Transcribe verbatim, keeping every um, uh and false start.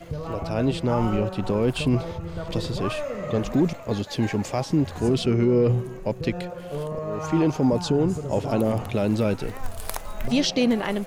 Lateinischen Namen wie auch die deutschen, das ist echt ganz gut. Also ziemlich umfassend, Größe, Höhe, Optik, viel Information auf einer kleinen Seite. Wir stehen in einem